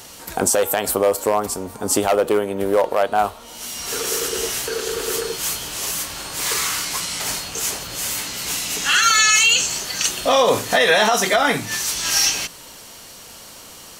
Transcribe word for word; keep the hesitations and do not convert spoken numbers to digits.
and say thanks for those drawings and, and see how they're doing in New York right now. Hi! Oh, hey there, how's it going?